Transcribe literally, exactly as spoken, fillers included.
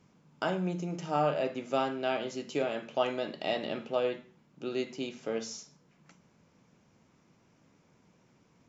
I'm meeting Tal at Devan Nair Institute of Employment and Employability first